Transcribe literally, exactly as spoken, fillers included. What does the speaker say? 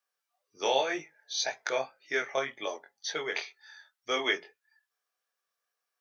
Ddoe seco hirhoedlog tywyll, fywyd.